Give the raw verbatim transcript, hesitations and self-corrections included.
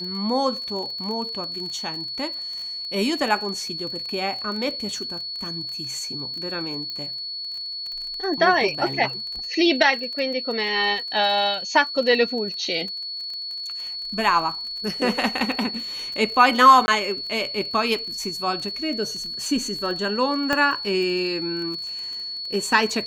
molto molto avvincente e io te la consiglio perché è, a me è piaciuta tantissimo, veramente. Ah dai, ok. Fleabag quindi come uh, Sacco delle Pulci. Brava. E poi no, ma e, e poi si svolge, credo, si, sì, si svolge a Londra e, e sai c'è